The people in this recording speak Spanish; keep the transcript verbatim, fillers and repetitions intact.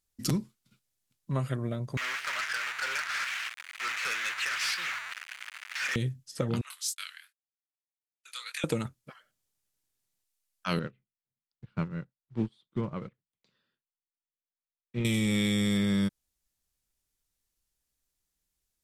¿Y tú? Máger blanco. Me gusta más que la Nutella. Dulce de leche así. Sí, está bueno. Está bien. Te toca, tírate una. A ver. Déjame. Busco. A ver. Eh...